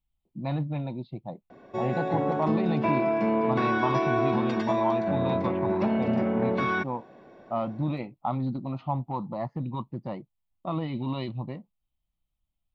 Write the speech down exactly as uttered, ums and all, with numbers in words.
Management নাকি শেখায়। আর এটা করতে পারলেই নাকি মানে মানুষের জীবনের মানে অনেক উন্নয়ন করা সম্ভব। একটা নি- নির্দিষ্ট আহ, দূরে আমি যদি কোনো সম্পদ বা অ্যাসেট গড়তে চাই, তাহলে এগুলো এইভাবে